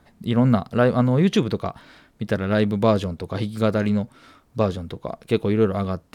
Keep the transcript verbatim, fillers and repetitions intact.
いろんなライブ、あの YouTube とか見たらライブバージョンとか弾き語りのバージョンとか結構いろいろ上がって